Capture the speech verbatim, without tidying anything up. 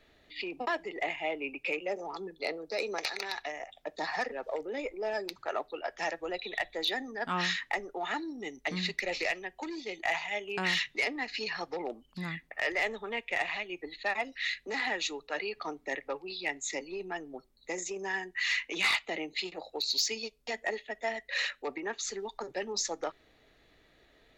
في بعض الأهالي لكي لا نعمم، لأنه دائما أنا أتهرب أو لا يمكن أقول أتهرب ولكن أتجنب آه. أن أعمم الفكرة بأن كل الأهالي آه. لأن فيها ظلم آه. لأن هناك أهالي بالفعل نهجوا طريقا تربويا سليما متزنا يحترم فيه خصوصية الفتاة، وبنفس الوقت بنوا صداقة